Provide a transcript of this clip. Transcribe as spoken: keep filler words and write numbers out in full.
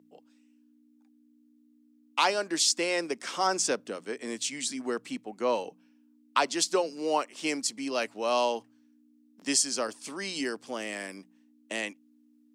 I understand the concept of it, and it's usually where people go. I just don't want him to be like, well, this is our three-year plan, and